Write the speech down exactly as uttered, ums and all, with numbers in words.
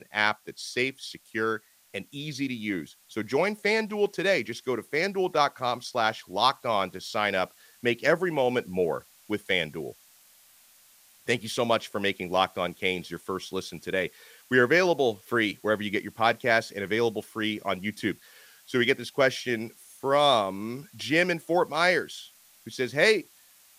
app that's safe, secure, and easy to use. So join FanDuel today. Just go to FanDuel.com slash locked on to sign up. Make every moment more with FanDuel. Thank you so much for making Locked On Canes your first listen today. We are available free wherever you get your podcasts and available free on YouTube. So we get this question from Jim in Fort Myers, who says, hey,